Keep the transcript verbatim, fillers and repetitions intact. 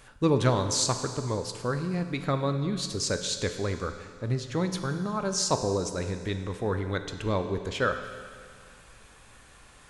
Little John suffered the most, for he had become unused to such stiff labor, and his joints were not as supple as they had been before he went to dwell with the sheriff.